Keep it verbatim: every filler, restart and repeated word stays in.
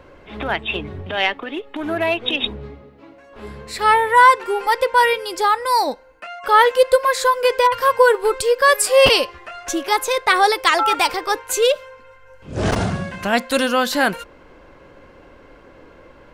আছেন, দয়া করে পুনরায় চেষ্টা। সারা রাত ঘুমাতে পারিনি জানো, কালকে তোমার সঙ্গে দেখা করব, ঠিক আছে? ঠিক আছে, তাহলে কালকে দেখা করছি। তাই তোরে রোশন,